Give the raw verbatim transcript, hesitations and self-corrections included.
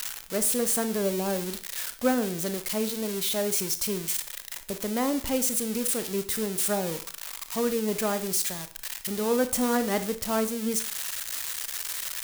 restless under a load, groans and occasionally shows his teeth, but the man paces indifferently to and fro, holding a driving strap, and all the time advertising his